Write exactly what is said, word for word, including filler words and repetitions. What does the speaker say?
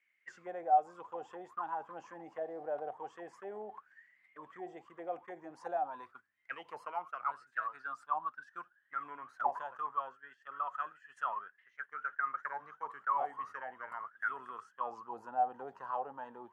شگەلێک عزیز و خۆشەویستمان هاتوومە شوێنی کاری و برادرە خۆشەویستی و و توێژێکی لەگەڵ پێک دێم. سەلام عەلەیکم. عەلەیکە سەلام سەرحەڵ سلامەت تشکر مەمنونم سەوکاتەوە باش بێ ئینشەڵڵا خالیش و چاو بێ. تشکر دەکەم بە خێراتنی خۆت و تەواوی بیسەرانی بەرنامەکە. زۆر زۆر سپاس بۆ جەنابەت لەوەی کە هاوڕێمان لەو